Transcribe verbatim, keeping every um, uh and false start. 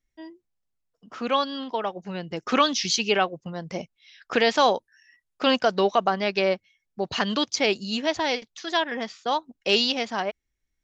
그런 거라고 보면 돼. 그런 주식이라고 보면 돼. 그래서, 그러니까 너가 만약에 뭐 반도체 이 회사에 투자를 했어? A 회사에?